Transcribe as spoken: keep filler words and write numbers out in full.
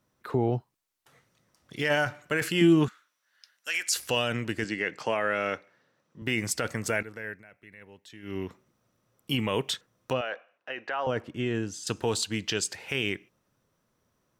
cool. Yeah, but if you like, it's fun because you get Clara being stuck inside of there, not being able to emote. But a Dalek is supposed to be just hate.